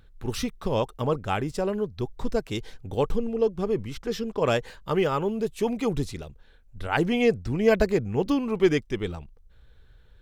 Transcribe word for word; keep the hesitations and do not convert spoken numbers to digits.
প্রশিক্ষক আমার গাড়ি চালানোর দক্ষতাকে গঠনমূলকভাবে বিশ্লেষণ করায় আমি আনন্দে চমকে উঠেছিলাম। ড্রাইভিংয়ের দুনিয়াটাকে নতুন রূপে দেখতে পেলাম।